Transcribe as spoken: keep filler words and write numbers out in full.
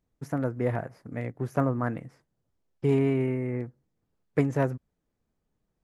gustan las viejas, me gustan los manes. ¿Qué pensás